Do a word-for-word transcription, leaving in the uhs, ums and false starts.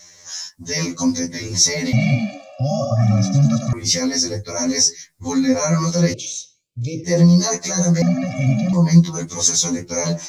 del competente C N E o las juntas provinciales electorales vulneraron los derechos. Determinar claramente en qué momento del proceso electoral